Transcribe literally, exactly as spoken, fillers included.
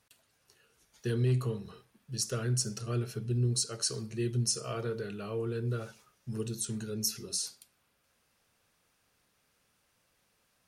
Der Mekong, bis dahin zentrale Verbindungsachse und Lebensader der Lao-Länder, wurde zum Grenzfluss.